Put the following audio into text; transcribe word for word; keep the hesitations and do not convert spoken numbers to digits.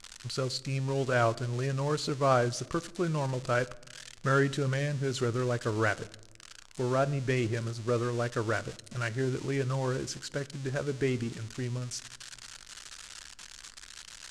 So steamrolled out, and Leonora survives, the perfectly normal type, married to a man who is rather like a rabbit. For Rodney Bayham is rather like a rabbit, and I hear that Leonora is expected to have a baby in three months.